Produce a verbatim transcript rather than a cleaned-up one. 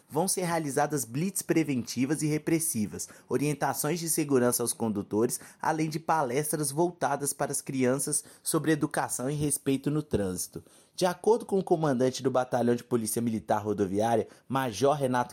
Vão ser realizadas blitz preventivas e repressivas, orientações de segurança aos condutores, além de palestras voltadas para as crianças sobre educação e respeito no trânsito. De acordo com o comandante do Batalhão de Polícia Militar Rodoviária, Major Renato